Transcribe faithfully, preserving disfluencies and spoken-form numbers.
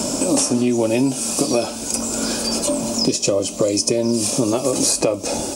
That's the new one in. Got the discharge brazed in, and that little stub